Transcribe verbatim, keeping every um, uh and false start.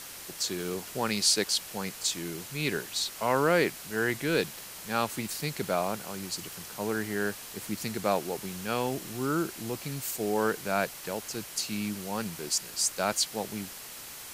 to twenty-six point two meters. Alright, very good. Now if we think about, I'll use a different color here, if we think about what we know, we're looking for that delta T one business. That's what we